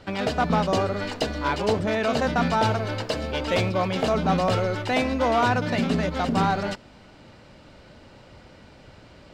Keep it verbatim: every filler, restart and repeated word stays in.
En el tapador, agujeros de tapar, y tengo mi soldador, tengo arte en destapar.